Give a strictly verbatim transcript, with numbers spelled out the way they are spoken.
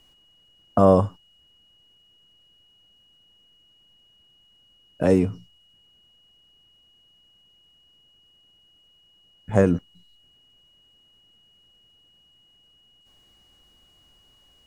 اه. ايوه. حلو.